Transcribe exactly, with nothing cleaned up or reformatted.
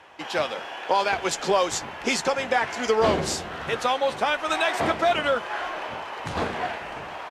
each other. Oh, that was close. He's coming back through the ropes. It's almost time for the next competitor.